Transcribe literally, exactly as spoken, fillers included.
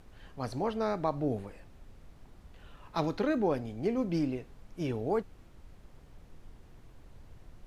возможно, бобовые. А вот рыбу они не любили и очень